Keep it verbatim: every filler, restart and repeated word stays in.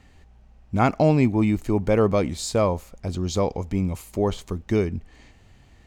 Not only will you feel better about yourself as a result of being a force for good,